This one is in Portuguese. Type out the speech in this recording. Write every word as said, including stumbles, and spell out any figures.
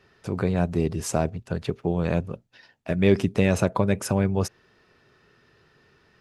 tu ganhar dele, sabe? Então, tipo, é, é meio que tem essa conexão emocional.